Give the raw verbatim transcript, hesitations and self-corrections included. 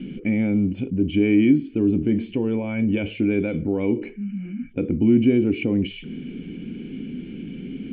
and the Jays. There was a big storyline yesterday that broke mm-hmm. that the Blue Jays are showing sh-